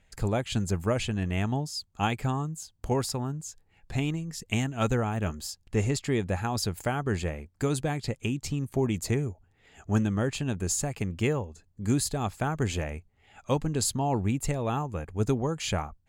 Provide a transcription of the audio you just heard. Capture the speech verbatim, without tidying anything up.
collections of Russian enamels, icons, porcelains, paintings, and other items. The history of the House of Fabergé goes back to eighteen forty-two, when the merchant of the Second Guild, Gustave Fabergé, opened a small retail outlet with a workshop